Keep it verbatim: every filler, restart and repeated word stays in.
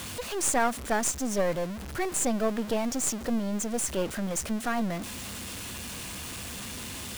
Himself thus deserted, Prince Zingle began to seek a means of escape from his confinement.